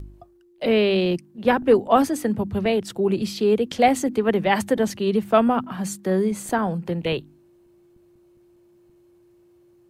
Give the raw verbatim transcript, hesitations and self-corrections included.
Øh, jeg blev også sendt på privatskole i sjette klasse. Det var det værste, der skete for mig, og har stadig savn den dag.